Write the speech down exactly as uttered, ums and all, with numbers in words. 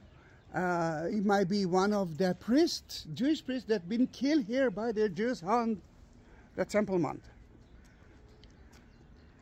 Uh, it might be one of the priests, Jewish priests that been killed here by the Jewish hand, the Temple Mount.